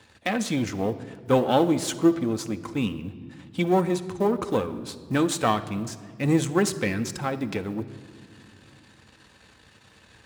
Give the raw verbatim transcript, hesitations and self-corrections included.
As usual, though always scrupulously clean, he wore his poor clothes, no stockings, and his wristbands tied together with